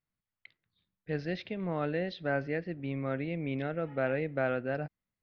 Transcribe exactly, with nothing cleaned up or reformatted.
پزشک معالج وضعیت بیماری مینا را برای برادر